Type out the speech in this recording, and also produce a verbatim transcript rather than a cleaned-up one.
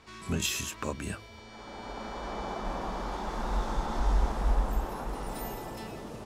Myślisz Bobie?